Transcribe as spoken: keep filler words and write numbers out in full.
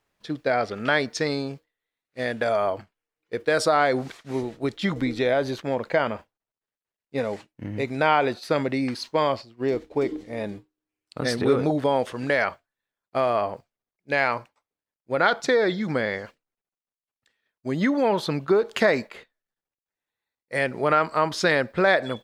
two thousand nineteen. And uh, if that's all right with, with you, B J, I just want to kind of, you know, mm-hmm. acknowledge some of these sponsors real quick, and Let's and we'll it. move on from there. Uh, now, when I tell you, man, when you want some good cake, and when I'm I'm saying platinum